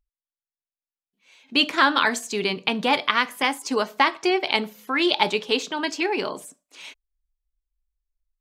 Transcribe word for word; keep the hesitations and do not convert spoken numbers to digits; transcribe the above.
Become our student and get access to effective and free educational materials.